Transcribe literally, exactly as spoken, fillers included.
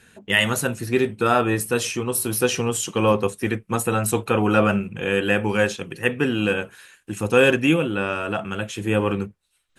يعني مثلا فطيرة بقى بيستاشيو، نص بيستاشيو نص شوكولاتة، فطيرة مثلا سكر ولبن، آه، اللي هي ابو غاشة. بتحب ال- الفطاير دي ولا لا مالكش فيها برضو؟